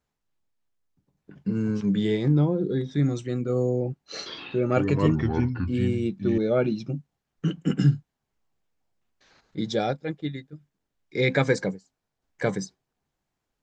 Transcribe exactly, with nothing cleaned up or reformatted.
Mm, bien, ¿no? Hoy estuvimos viendo, tuve De marketing marketing y y tuve barismo y ya, tranquilito. Eh, cafés, cafés, cafés.